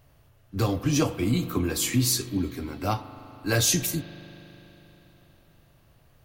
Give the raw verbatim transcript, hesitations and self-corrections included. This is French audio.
Dans plusieurs pays, comme la Suisse ou le Canada, la substitution